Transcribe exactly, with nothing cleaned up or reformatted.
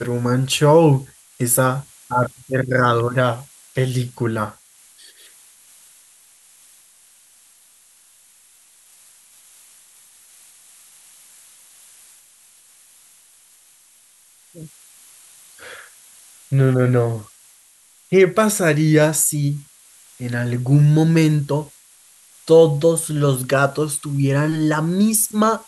Truman Show, esa aterradora película. No, no, no. ¿Qué pasaría si en algún momento todos los gatos tuvieran la misma